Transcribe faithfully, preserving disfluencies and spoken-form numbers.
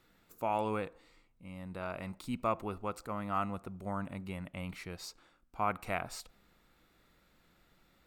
follow it and uh, and keep up with what's going on with the Born Again Anxious podcast.